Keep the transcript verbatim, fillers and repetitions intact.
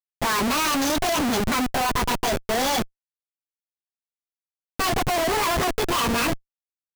ก่อนหน้านี้ก็ยังเห็นทำตัวปกติเลยใครจะไปรู้เราทำที่แบบนั้น